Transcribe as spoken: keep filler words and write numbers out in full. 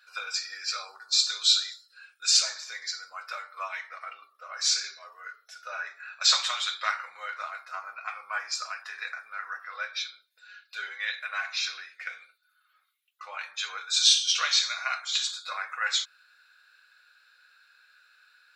thirty years old and still see the same things in them I don't like that I, that I see in my work today. I sometimes look back on work that I've done and I'm amazed that I did it, had no recollection doing it, and actually can quite enjoy it. There's a strange thing that happens, just to digress.